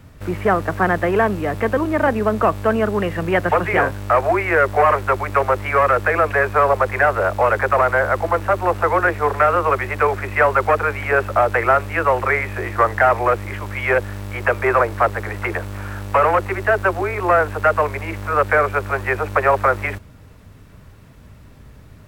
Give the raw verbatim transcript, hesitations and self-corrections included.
Oficial que fan a Tailàndia. Catalunya Ràdio, Bangkok. Toni Arbonés, enviat especial. Bon dia. Avui, a quarts de vuit del matí, hora tailandesa, a la matinada, hora catalana, ha començat la segona jornada de la visita oficial de quatre dies a Tailàndia dels reis Joan Carles i Sofia i també de la infanta Cristina. Però l'activitat d'avui l'ha encetat el ministre d'Afers Estrangers espanyol Francisco